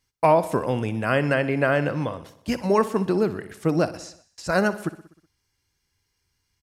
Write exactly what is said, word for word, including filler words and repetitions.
All for only nine ninety-nine a month. Get more from Delivery for less. Sign up for...